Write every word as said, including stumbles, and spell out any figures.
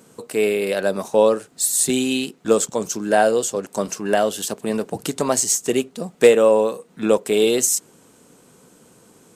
que a lo mejor sí los consulados o el consulado se está poniendo un poquito más estricto, pero lo que es